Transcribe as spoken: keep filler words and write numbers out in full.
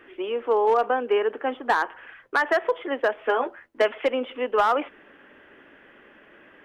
ou a bandeira do candidato. Mas essa utilização deve ser individual e